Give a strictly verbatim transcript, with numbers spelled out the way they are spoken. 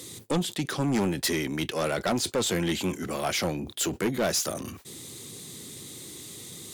und die Community mit eurer ganz persönlichen Überraschung zu begeistern.